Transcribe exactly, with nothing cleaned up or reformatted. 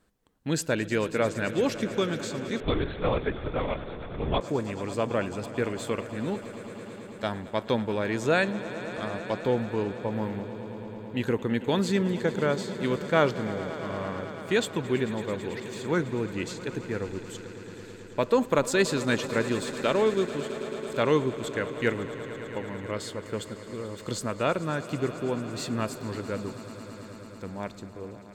Мы стали делать разные обложки комиксам, и комикс стал опять продаваться. В Лаконе его разобрали за первые сорок минут. Там потом была Рязань, а потом был, по-моему, микрокомикон зимний как раз. И вот каждому а, фесту были новые обложки. Всего их было десять. Это первый выпуск. Потом в процессе, значит, родился второй выпуск. Второй выпуск, я первый, по-моему, раз отвез в Краснодар на Киберкон в восемнадцатом уже году. Это в марте было.